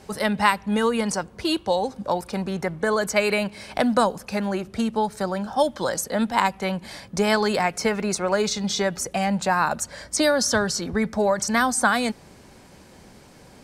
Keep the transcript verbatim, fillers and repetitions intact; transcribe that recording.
Both impact millions of people, both can be debilitating, and both can leave people feeling hopeless, impacting daily activities, relationships, and jobs. Sierra Searcy reports now science